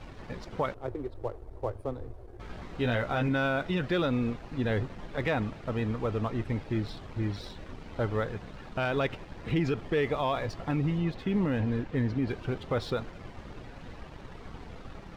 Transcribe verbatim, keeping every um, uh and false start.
It's quite. I think it's quite quite funny. You know, and uh, you know, Dylan. You know, again, I mean, whether or not you think he's he's overrated, uh, like he's a big artist, and he used humour in his, in his music to express certain